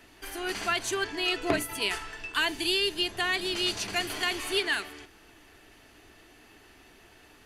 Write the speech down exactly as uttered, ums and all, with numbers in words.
Почетные гости. Андрей Витальевич Константинов.